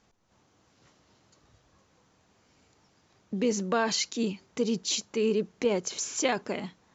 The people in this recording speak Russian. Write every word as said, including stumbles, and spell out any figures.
без башки три четыре пять всякая